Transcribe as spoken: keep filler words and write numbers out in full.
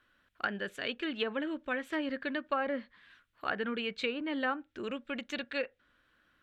அந்த சைக்கிள் எவ்வளவு பழசா இருக்குன்னு பாரு. அதனுடைய செயின் எல்லாம் துரு பிடிச்சிருக்கு.